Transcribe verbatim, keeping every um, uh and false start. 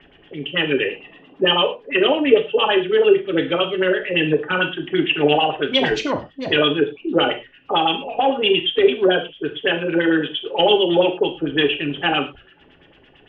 candidate. Now, it only applies really for the governor and the constitutional officers. Yeah, sure. Yeah. You know, this, right. Um, all the state reps, the senators, all the local positions have